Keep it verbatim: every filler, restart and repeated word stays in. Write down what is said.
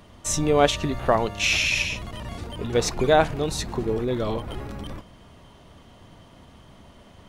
Sim, eu acho que ele crouch. Ele vai se curar? Não se curou, legal.